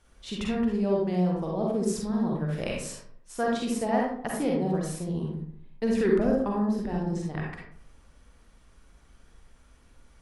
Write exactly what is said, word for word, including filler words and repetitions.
She turned to the old man with a lovely smile on her face, such, he said, as he had never seen, and threw both arms about his neck.